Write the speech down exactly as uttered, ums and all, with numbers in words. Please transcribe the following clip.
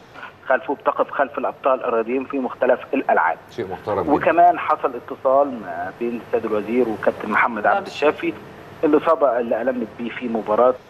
خلفه بتقف خلف الابطال الرياضيين في مختلف الالعاب. شيء محترم. وكمان حصل اتصال ما بين السيد الوزير وكابتن محمد عبد الشافي اللي سبق اللي ألمت بيه في مباراه